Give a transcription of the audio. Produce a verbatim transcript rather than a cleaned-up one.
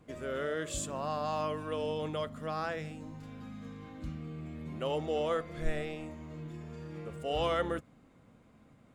Neither sorrow nor crying, no more pain, the former